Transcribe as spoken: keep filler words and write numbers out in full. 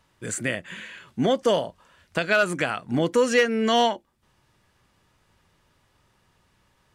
ですね、元宝塚元ジェンの